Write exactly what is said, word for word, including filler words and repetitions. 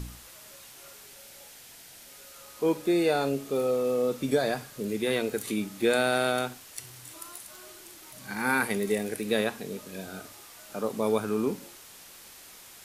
Oke, yang ketiga ya, ini dia yang ketiga. Nah, ini dia yang ketiga ya, ini kita taruh bawah dulu.